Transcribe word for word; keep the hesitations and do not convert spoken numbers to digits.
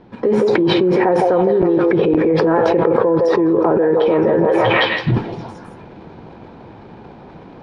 This species has some unique behaviors not typical to other canids.